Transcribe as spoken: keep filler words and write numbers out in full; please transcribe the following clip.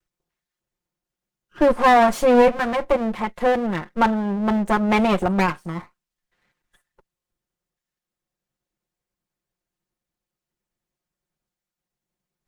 คือพอชีวิตมันไม่เป็นแพทเทิร์นอ่ะมันมันจะ manage ลำบากนะ